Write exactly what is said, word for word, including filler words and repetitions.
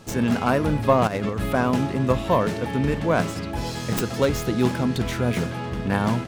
and an island vibe are found in the heart of the Midwest. It's a place that you'll come to treasure now